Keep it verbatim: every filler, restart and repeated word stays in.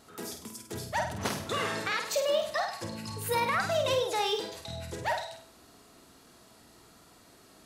Actually जरा भी नहीं गई।